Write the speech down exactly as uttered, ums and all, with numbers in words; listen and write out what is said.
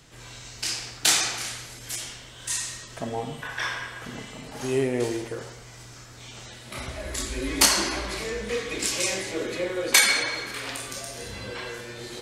Come on. Come on, come on. There we go.